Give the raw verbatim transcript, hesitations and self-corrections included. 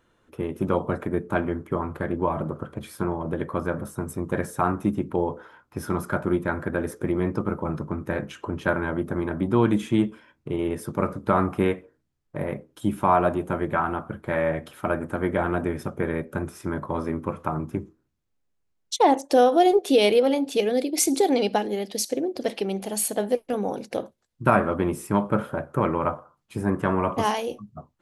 che ti do qualche dettaglio in più anche a riguardo, perché ci sono delle cose abbastanza interessanti, tipo che sono scaturite anche dall'esperimento per quanto conte- concerne la vitamina B dodici e soprattutto anche eh, chi fa la dieta vegana, perché chi fa la dieta vegana deve sapere tantissime cose importanti. Certo, volentieri, volentieri. Uno di questi giorni mi parli del tuo esperimento perché mi interessa davvero molto. Dai, va benissimo, perfetto. Allora, ci sentiamo la prossima Dai, volta.